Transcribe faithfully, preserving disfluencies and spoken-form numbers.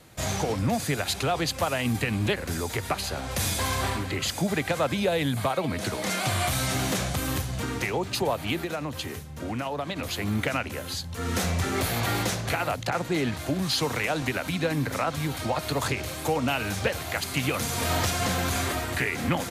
Conoce las claves para entender lo que pasa. Descubre cada día El Barómetro. De ocho a diez de la noche, una hora menos en Canarias. Cada tarde el pulso real de la vida en Radio cuatro G con Albert Castillón. Que no